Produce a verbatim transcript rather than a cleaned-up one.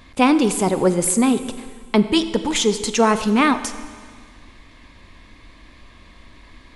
Sandy said it was a snake and beat the bushes to drive him out.